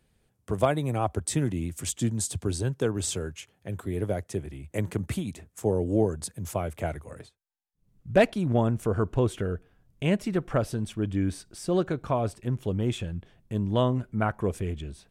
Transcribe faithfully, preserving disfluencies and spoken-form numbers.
providing an opportunity for students to present their research and creative activity and compete for awards in five categories. Becky won for her poster, Antidepressants Reduce Silica-Caused Inflammation in Lung Macrophages.